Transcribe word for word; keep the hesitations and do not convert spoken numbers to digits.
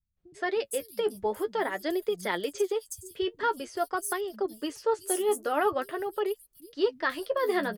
ଦେଶରେ ଏତେ ବହୁତ ରାଜନୀତି ଚାଲିଛି ଯେ ଫିଫା ବିଶ୍ୱକପ୍ ପାଇଁ ଏକ ବିଶ୍ୱସ୍ତରୀୟ ଦଳ ଗଠନ ଉପରେ କିଏ କାହିଁକି ବା ଧ୍ୟାନ